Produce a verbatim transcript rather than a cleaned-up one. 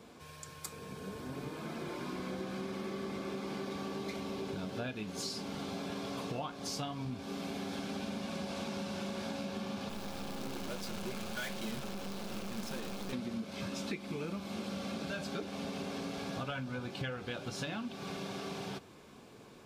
Now that is quite some... That's a big vacuum. You can see it. Can give it a stick a little. But that's good. I don't really care about the sound.